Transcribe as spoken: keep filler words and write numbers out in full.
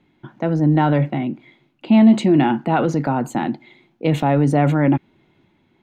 That was another thing. Can of tuna, that was a godsend. If I was ever in a